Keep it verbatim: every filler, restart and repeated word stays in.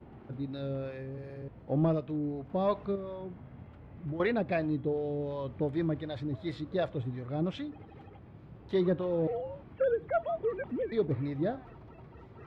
την ε, ομάδα του ΠΑΟΚ ε, μπορεί να κάνει το, το βήμα και να συνεχίσει και αυτό στη διοργάνωση. Και για το δύο παιχνίδια